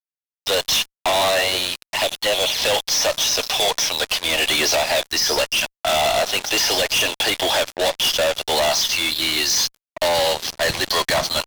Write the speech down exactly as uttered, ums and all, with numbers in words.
that I have never felt such support from the community as I have this election. Uh, I think this election people have watched over the last few years of a Liberal government